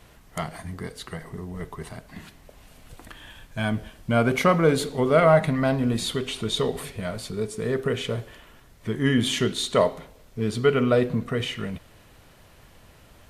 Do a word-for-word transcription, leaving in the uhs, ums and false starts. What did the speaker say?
Right, I think that's great. We'll work with that. Um, now the trouble is, although I can manually switch this off here, so that's the air pressure, the ooze should stop. There's a bit of latent pressure in.